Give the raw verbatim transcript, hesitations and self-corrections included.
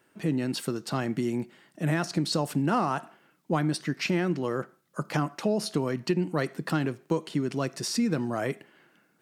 opinions for the time being and ask himself not why Mister Chandler or Count Tolstoy didn't write the kind of book he would like to see them write,